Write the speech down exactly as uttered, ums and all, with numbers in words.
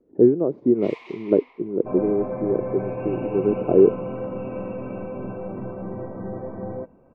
Have you not seen like in like in like secondary school or primary school if you're very tired